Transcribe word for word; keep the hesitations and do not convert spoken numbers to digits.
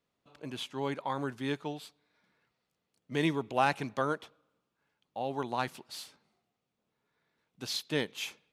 and destroyed armored vehicles. Many were black and burnt. All were lifeless. The stench